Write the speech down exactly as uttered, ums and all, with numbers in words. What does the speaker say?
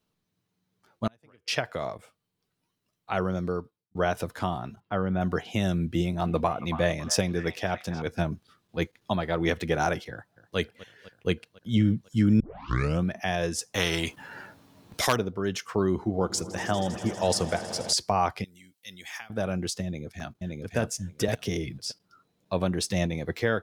When I think of Chekhov, I remember Wrath of Khan. I remember him being on the Botany Bay and saying to the captain with him, like, oh my God, we have to get out of here. Like, like you, you know him as a part of the bridge crew who works at the helm. He also backs up Spock, and you, and you have that understanding of him. But that's decades of understanding of a character.